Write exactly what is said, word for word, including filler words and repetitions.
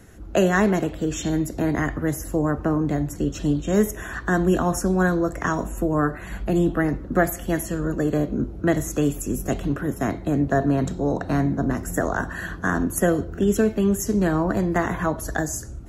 A I medications and at risk for bone density changes. Um, we also want to look out for any breast cancer related metastases that can present in the mandible and the maxilla. Um, so these are things to know, and that helps us